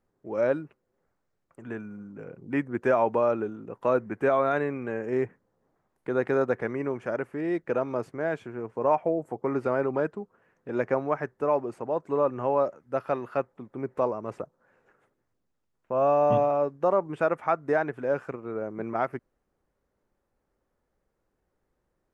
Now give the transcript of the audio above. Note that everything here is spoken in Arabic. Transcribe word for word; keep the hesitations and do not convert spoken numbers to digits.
وقال للليد بتاعه بقى، للقائد بتاعه يعني، ان ايه كده كده ده كمين ومش عارف ايه الكلام، ما سمعش فراحوا، فكل زمايله ماتوا الا كام واحد طلعوا باصابات، لولا ان هو دخل خد تلتمية طلقه مثلا. فضرب مش عارف حد يعني في الاخر من معاه في